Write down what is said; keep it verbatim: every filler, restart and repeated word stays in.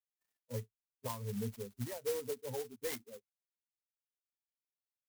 like John had mentioned. Yeah, there was like the whole debate. Like,